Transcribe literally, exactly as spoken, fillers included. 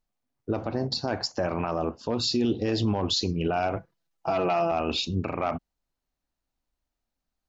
L'aparença externa del fòssil és molt similar a la dels raptòlids.